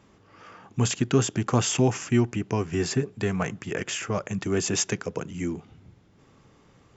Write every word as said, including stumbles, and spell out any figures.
Mosquitoes because so few people visit they might be extra enthusiastic about you.